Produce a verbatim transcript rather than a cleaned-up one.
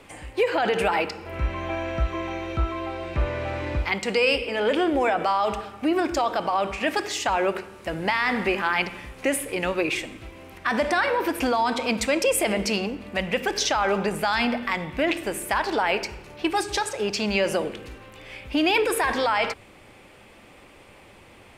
You heard it right. And today, in a little more about, we will talk about Rifat Shahrukh, the man behind this innovation. At the time of its launch in twenty seventeen, when Rifat Shahrukh designed and built the satellite, he was just eighteen years old. He named the satellite